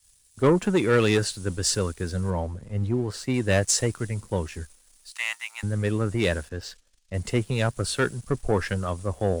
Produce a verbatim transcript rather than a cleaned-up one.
Go to the earliest of the basilicas in Rome, and you will see that sacred enclosure, standing in the middle of the edifice, and taking up a certain proportion of the whole.